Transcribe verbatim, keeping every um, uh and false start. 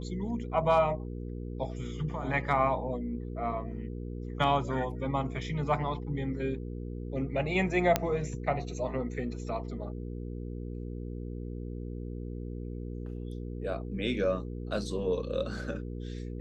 absolut, aber auch super lecker und ähm, genau so, wenn man verschiedene Sachen ausprobieren will und man eh in Singapur ist, kann ich das auch nur empfehlen, das da zu machen. Ja, mega. Also äh,